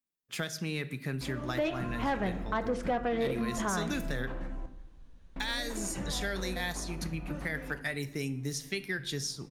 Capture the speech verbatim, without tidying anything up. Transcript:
Trust me, it becomes your lifeline. Thank heaven, I discovered it Anyways, in time. So Luther, as Charlene asked you to be prepared for anything, this figure just